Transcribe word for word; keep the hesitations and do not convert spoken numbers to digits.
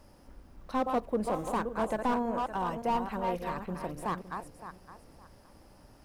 ครอบครัวคุณสมศักดิ์ก็จะต้องแจ้งทางเลขาคุณสมศักดิ์